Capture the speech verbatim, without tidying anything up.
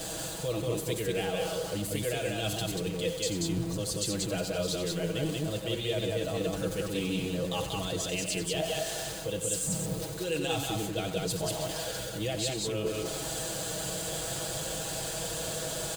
quote unquote figured it out, or you figured out enough to be able to get to close to two hundred thousand dollars a year revenue, and like maybe you haven't hit on the perfectly, you know, optimized answer yet, but it's, but it's good enough that you've gotten to this point. And you actually wrote